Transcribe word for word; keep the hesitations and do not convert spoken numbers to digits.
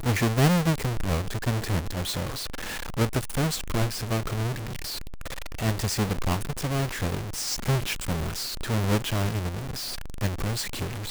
We should then be compelled to content ourselves with the first price of our commodities, and to see the profits of our trade snatched from us to enrich our enemies and persecutors.